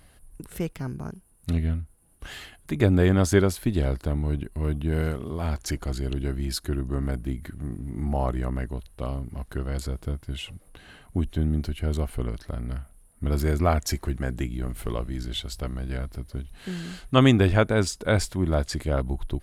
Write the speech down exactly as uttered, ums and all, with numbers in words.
fékámban. Igen. Igen, de én azért azt figyeltem, hogy, hogy látszik azért, hogy a víz körülbelül meddig marja meg ott a, a kövezetet, és úgy tűnt, mintha ez a fölött lenne. Mert azért ez látszik, hogy meddig jön föl a víz, és aztán megy el. Tehát, hogy... mm. Na mindegy, hát ezt, ezt úgy látszik elbuktuk.